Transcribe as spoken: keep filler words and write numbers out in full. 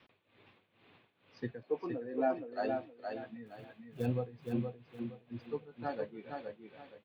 Se casó con Adela Fray y Álvarez, y Álvarez, aristócrata gallega.